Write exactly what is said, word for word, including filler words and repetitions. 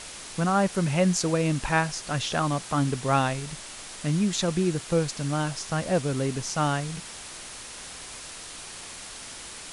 When I from hence away am past, I shall not find a bride, and you shall be the first and last I ever lay beside.